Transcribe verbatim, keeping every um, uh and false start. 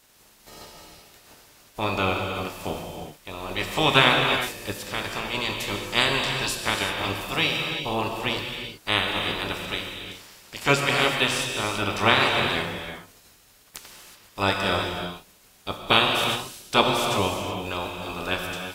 on the, on the four. You know, and before that, it's, it's kind of convenient to end this pattern on three, on three, and at the end of three. Because we have this uh, little drag in there, like a, a bounce double stroke note on the left,